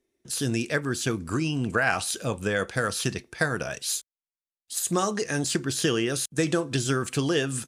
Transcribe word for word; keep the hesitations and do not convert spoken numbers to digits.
in the ever-so-green grass of their parasitic paradise. Smug and supercilious, they don't deserve to live,